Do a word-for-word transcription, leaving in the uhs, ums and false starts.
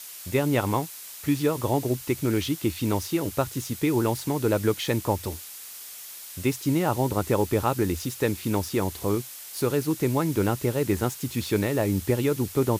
Dernièrement, plusieurs grands groupes technologiques et financiers ont participé au lancement de la blockchain Canton. Destiné à rendre interopérables les systèmes financiers entre eux, ce réseau témoigne de l'intérêt des institutionnels à une période où peu d'entreprises